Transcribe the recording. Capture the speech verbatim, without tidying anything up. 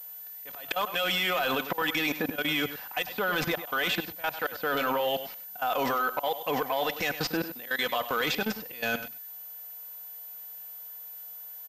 If I don't know you, I look forward to getting to know you. I serve as the operations pastor. I serve in a role uh, over, all, over all the campuses in the area of operations. And